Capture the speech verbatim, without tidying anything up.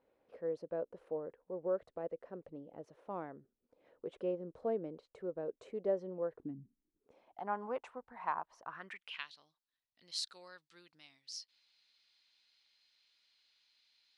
acres about the fort were worked by the company as a farm, which gave employment to about two dozen workmen, and on which were perhaps a hundred cattle and a score of brood mares.